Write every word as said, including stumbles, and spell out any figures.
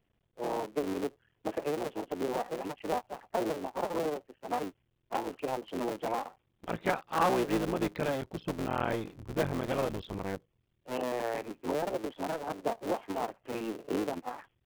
وقبل مثلا مثلا سبيل واحد أنا كذا أول ما أروح في السماء أعمل كهذا السنة والجماعة. marka aaway ciidamadii kale ay ku sugnaay gudaha magaalada Dhuusamareeb. Ee magaalada Dhuusamareeb hadda wax maartay ciidan ah